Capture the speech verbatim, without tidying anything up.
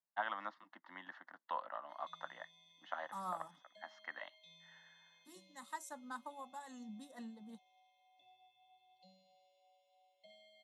أغلب الناس ممكن تميل لفكرة طائر أنا أكتر يعني، مش عارف الصراحة آه. بس أنا حاسس كده يعني. في حسب ما هو بقى البيئة اللي بي